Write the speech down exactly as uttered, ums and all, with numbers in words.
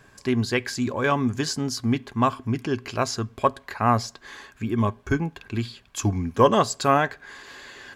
dem Sexy, eurem Wissens-Mitmach-Mittelklasse-Podcast, wie immer pünktlich zum Donnerstag.